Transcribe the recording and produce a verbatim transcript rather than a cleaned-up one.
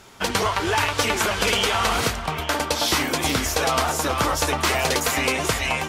Rock like kings of Leon, shooting stars across the galaxy.